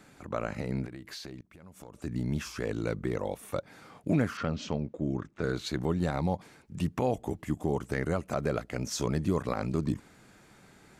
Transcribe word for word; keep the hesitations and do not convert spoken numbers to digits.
Barbara Hendricks e il pianoforte di Michel Béroff. Una chanson courte, se vogliamo, di poco più corta in realtà della canzone di Orlando di